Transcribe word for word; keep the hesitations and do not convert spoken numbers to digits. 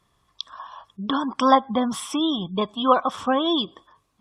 Don't let them see that you are afraid.